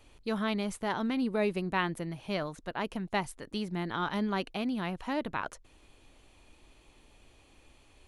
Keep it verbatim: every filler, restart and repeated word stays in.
Your Highness, there are many roving bands in the hills, but I confess that these men are unlike any I have heard about.